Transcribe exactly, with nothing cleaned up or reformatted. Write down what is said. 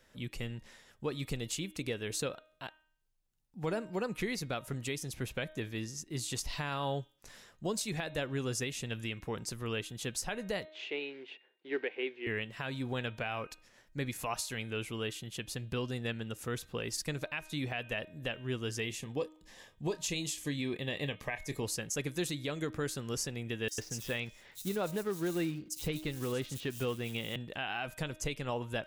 you can what you can achieve together. So I, what I'm what I'm curious about from Jason's perspective is is just how, once you had that realization of the importance of relationships, how did that change your behavior and how you went about maybe fostering those relationships and building them in the first place? Kind of after you had that that realization, what what changed for you in a in a practical sense? Like if there's a younger person listening to this and saying, you know, I've never really taken relationship building and I've kind of taken all of that